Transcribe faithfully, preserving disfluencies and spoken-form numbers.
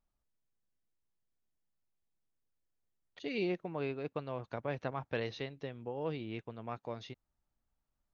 Sí, es como que es cuando capaz está más presente en vos y es cuando más consciente.